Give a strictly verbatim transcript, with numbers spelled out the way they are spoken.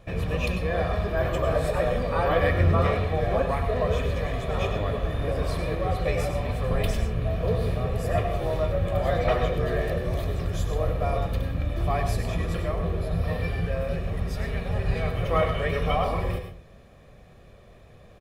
Transmission? Yeah. Which was back in the day, rock crushing transmission. Because it's, it was basically for racing. It was restored about five, six years ago. And uh, you can try to break it up.